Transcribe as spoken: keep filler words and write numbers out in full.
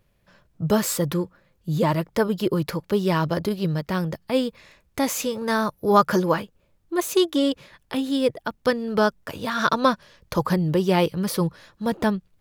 Bus ꯑꯗꯨ ꯌꯥꯔꯛꯇꯕꯒꯤ ꯑꯣꯏꯊꯣꯛꯄ ꯌꯥꯕ ꯑꯗꯨꯒꯤ ꯃꯇꯥꯡꯗ ꯑꯩ ꯇꯁꯦꯡꯅ ꯋꯥꯈꯜ ꯋꯥꯏ꯫ ꯃꯁꯤꯒꯤ ꯑꯌꯦꯠ ꯑꯄꯟꯕ ꯀꯌꯥ ꯑꯃ ꯊꯣꯛꯍꯟꯕ ꯌꯥꯏ ꯑꯃꯁꯨꯡ ꯃꯇꯝ